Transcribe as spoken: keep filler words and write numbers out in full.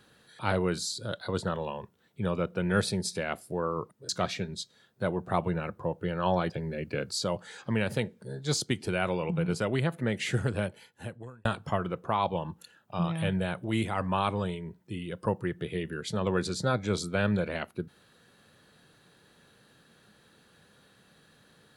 I was uh, I was not alone. You know, that the nursing staff were discussions that were probably not appropriate, and all I think they did. So, I mean, I think just speak to that a little mm-hmm. bit, is that we have to make sure that, that we're not part of the problem uh, yeah. and that we are modeling the appropriate behaviors. In other words, it's not just them that have to